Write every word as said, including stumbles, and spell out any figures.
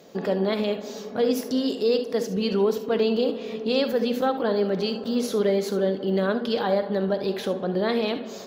करना है और इसकी एक तस्बीह रोज़ पढ़ेंगे। ये वजीफ़ा कुरान मजीद की सूरह सूरह इनाम की आयत नंबर एक सौ पंद्रह है।